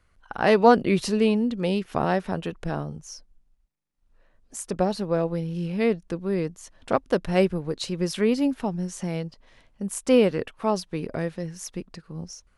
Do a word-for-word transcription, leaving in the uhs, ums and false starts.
I want you to lend me five hundred pounds. Mister Butterwell, when he heard the words, dropped the paper which he was reading from his hand, and stared at Crosby over his spectacles.